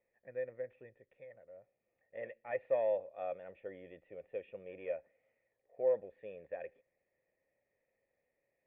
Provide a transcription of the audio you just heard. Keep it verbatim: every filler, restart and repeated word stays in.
and then eventually into Canada. And I saw, um, and I'm sure you did too, on social media, horrible scenes out of